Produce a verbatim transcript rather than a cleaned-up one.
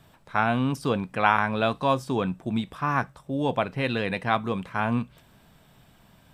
ทั้งส่วนกลางแล้วก็ส่วนภูมิภาคทั่วประเทศเลยนะครับรวมทั้ง